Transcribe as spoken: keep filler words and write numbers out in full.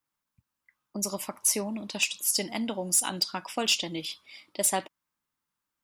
Unsere Fraktion unterstützt den Änderungsantrag vollständig, deshalb